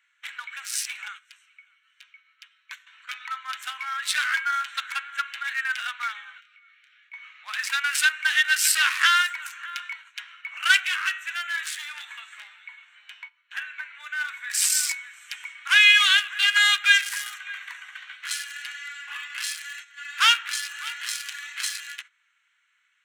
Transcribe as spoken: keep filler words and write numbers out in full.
نكسها كلما تراجعنا تقدمنا إلى الأمام، وإذا نزلنا إلى الساحات رجعت لنا شيوخكم. هل من منافس؟ أيها القنابس